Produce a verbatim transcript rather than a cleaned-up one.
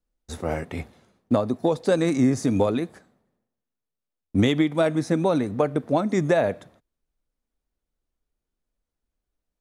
priority. Now the question is, is it symbolic? Maybe it might be symbolic, but the point is that